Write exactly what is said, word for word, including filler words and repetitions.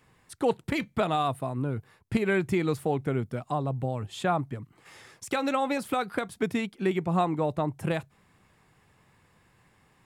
Skottpippen, ah, fan nu. Pirrar det till hos folk där ute. Alla bar champion. Skandinaviens flaggskeppsbutik ligger på Hamngatan trettio.